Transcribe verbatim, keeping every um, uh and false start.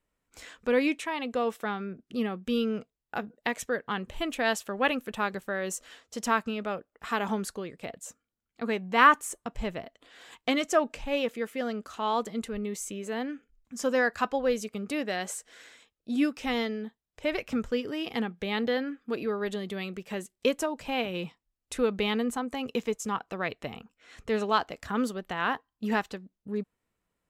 But are you trying to go from, you know, being an expert on Pinterest for wedding photographers to talking about how to homeschool your kids? Okay, that's a pivot. And it's okay if you're feeling called into a new season. So there are a couple ways you can do this. You can pivot completely and abandon what you were originally doing, because it's okay to abandon something if it's not the right thing. There's a lot that comes with that. You have to re-